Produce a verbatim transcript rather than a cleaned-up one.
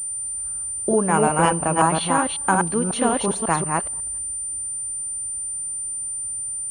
Una a la planta baixa amb dutxa al costat.